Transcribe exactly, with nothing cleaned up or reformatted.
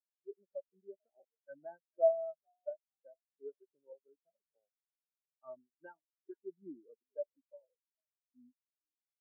witness us and be yourself. And that's, uh, that's, that's terrific and all very powerful. Um, now, quick review of the steps we follow. We